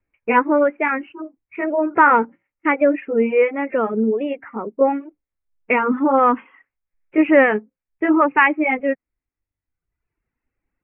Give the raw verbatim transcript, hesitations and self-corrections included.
然后像申申公豹，他就属于那种努力考公，然后就是最后发现就是